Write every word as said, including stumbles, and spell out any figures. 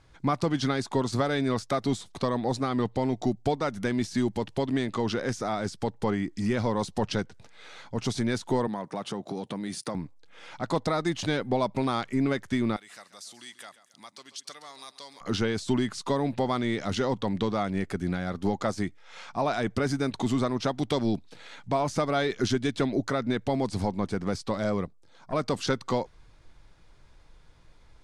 Matovič najskôr zverejnil status, v ktorom oznámil ponuku podať demisiu pod podmienkou, že es a es podporí jeho rozpočet. O čosi neskôr mal tlačovku o tom istom. Ako tradične bola plná invektív na Richarda Sulíka. Matovič trval na tom, že je Sulík skorumpovaný a že o tom dodá niekedy na jar dôkazy. Ale aj prezidentku Zuzanu Čaputovú. Bál sa vraj, že deťom ukradne pomoc v hodnote dvesto eur. Ale to všetko